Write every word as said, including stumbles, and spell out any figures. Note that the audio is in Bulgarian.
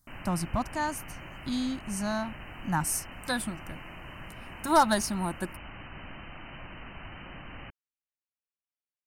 този подкаст и за нас. Точно така. Това беше моята